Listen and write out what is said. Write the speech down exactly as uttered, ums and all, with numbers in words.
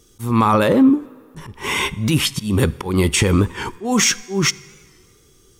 V malém? Dychtíme po něčem. Už, už...